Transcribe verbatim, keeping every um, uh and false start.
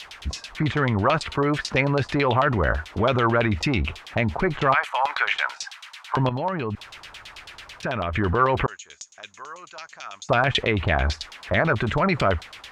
Featuring rust-proof stainless steel hardware, weather-ready teak, and quick-dry foam cushions. For Memorial, ten off your Burrow purchase at burrow dot com slash acast and up to twenty-five